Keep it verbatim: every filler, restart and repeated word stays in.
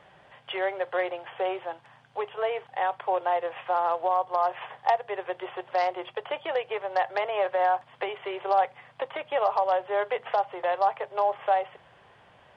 during the breeding season, which leaves our poor native uh, wildlife at a bit of a disadvantage, particularly given that many of our species, like particular hollows, they're a bit fussy. They like it north face.